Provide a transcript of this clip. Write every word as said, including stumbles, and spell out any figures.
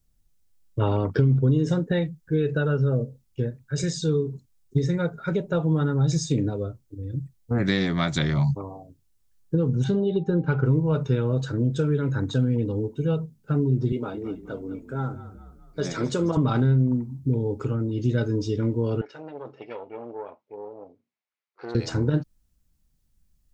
아, 그럼 본인 선택에 따라서 이렇게 하실 수, 이 생각하겠다고만 하면 하실 수 있나 봐요. 네, 네, 맞아요. 아, 그래서 무슨 일이든 다 그런 것 같아요. 장점이랑 단점이 너무 뚜렷한 일들이 많이 있다 보니까 사실 네, 장점만 많은 뭐 그런 일이라든지 이런 거를 찾는 건 되게 어려운 것 같고 그 네. 장단